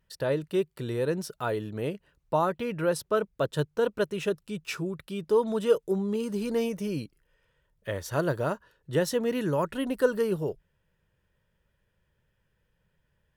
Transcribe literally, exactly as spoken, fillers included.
Textile के clearance आईल में party dress पर पचहत्तर प्रतिशत की छूट की तो मुझे उम्मीद ही नहीं थी। ऐसा लगा जैसे मेरी लॉटरी निकल गई हो!